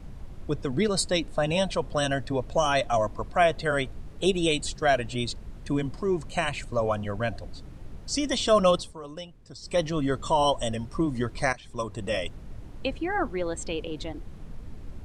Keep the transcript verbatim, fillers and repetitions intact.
with the Real Estate Financial Planner to apply our proprietary eighty-eight strategies to improve cash flow on your rentals. See the show notes for a link to schedule your call and improve your cash flow today. If you're a real estate agent,